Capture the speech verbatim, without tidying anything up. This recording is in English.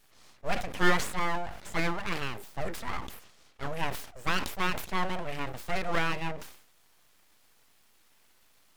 went to Costco, so we're going to have food trucks, and we have Zach Snacks coming, we have the Food Wagon,